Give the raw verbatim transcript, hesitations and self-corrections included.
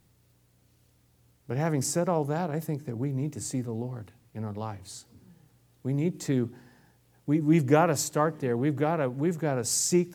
But having said all that, I think that we need to see the Lord in our lives. We need to, we, we've got to start there. We've got to, we've got to seek